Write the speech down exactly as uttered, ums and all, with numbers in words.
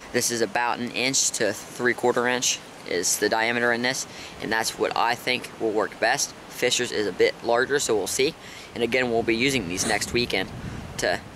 This is about an inch to three quarter inch is the diameter in this, and that's what I think will work best. Fisher's is a bit larger, so we'll see. And again, we'll be using these next weekend to